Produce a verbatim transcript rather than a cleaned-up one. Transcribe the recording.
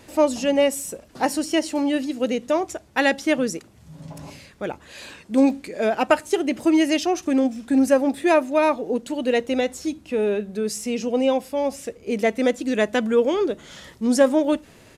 France Jeunesse, Association Mieux Vivre des Tentes à la Pierrezée. Voilà. Donc, euh, à partir des premiers échanges que nous, que nous avons pu avoir autour de la thématique euh, de ces journées enfance et de la thématique de la table ronde, nous avons retenu